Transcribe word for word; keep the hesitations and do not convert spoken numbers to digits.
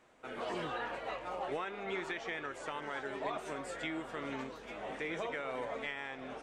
One musician or songwriter influenced you from days ago, and